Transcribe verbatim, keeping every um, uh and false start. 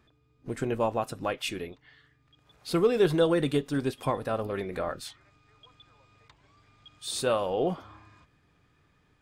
which would involve lots of light shooting. So really there's no way to get through this part without alerting the guards. So